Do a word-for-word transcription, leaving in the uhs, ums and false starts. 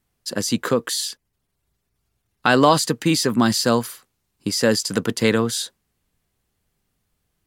as he cooks. "I lost a piece of myself," he says to the potatoes.